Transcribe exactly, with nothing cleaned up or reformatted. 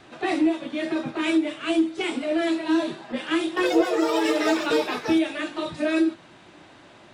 แต่เนี่ยประเดี๋ยวกับไตเนี่ยไอ้แจ๊ะเลยนะกันเลยเนี่ยไอ้ตั้งไว้รอเลยนะไตกับปีอย่างนั้นตบเชิญ